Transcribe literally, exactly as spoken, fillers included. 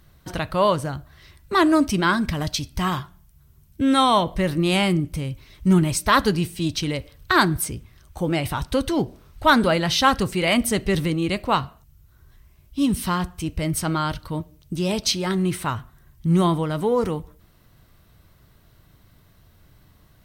altra cosa. Ma non ti manca la città? No, per niente. Non è stato difficile, anzi, come hai fatto tu, quando hai lasciato Firenze per venire qua. Infatti, pensa Marco, dieci anni fa, nuovo lavoro,